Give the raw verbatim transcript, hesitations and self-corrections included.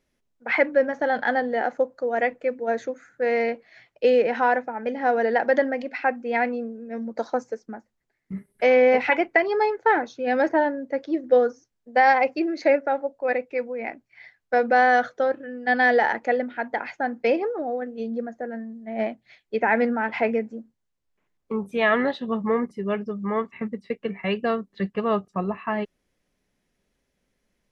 باحب مثلًا أنا اللي أفُك وأركّب وأشوف إيه هاعرف أعملها والّا لأ، بدل ما أجيب حد يعني م متخصص مثلًا. آآ حاجات تانية ما ينفعش، يعني مثلًا تكييف باظ، ده أكيد مش هينفع أفُكّه وأركّبه يعني، فباختار إن أنا لأ، أكلّم حد أحسن فاهم وهو اللي ييجي مثلًا يتعامل مع الحاجة دي. انتي عاملة شبه مامتي برضو، ماما بتحب تفك الحاجة وتركبها وتصلحها.